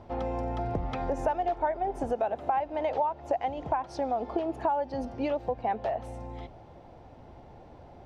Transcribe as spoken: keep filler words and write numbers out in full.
The Summit Apartments is about a five-minute walk to any classroom on Queens College's beautiful campus.